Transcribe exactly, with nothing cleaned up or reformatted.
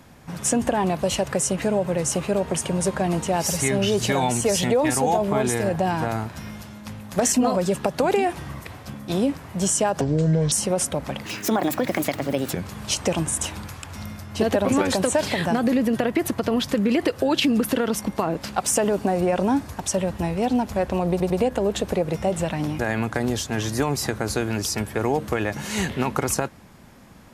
Центральная площадка Симферополя, Симферопольский музыкальный театр. Всех вечером. Всех ждем с удовольствием. Да. Да. восьмого ну, Евпатория и десятого Севастополь. Суммарно сколько концертов вы дадите? четырнадцать. четырнадцать концертов, да. Надо людям торопиться, потому что билеты очень быстро раскупают. Абсолютно верно, абсолютно верно, поэтому билеты лучше приобретать заранее. Да, и мы, конечно, ждем всех, особенно Симферополя, но красота...